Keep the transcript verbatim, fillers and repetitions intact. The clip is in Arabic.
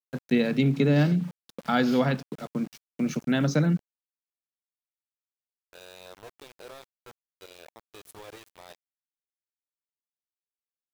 قديم كده يعني عايز واحد اكون كنا شفناه مثلا. آه، ممكن ايه رايك تحط سواريز معاك؟